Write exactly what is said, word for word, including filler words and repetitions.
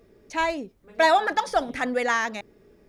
ใช่แปลว่ามันต้องส่งทันเวลาไง